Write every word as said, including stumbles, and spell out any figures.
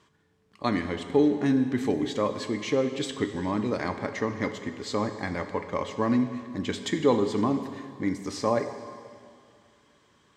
I'm your host Paul, and before we start this week's show, just a quick reminder that our Patreon helps keep the site and our podcast running, and just two dollars a month means the site